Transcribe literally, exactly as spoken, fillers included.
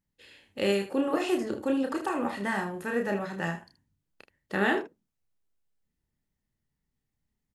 آآ كل واحد كل قطعة لوحدها، منفردة لوحدها، تمام؟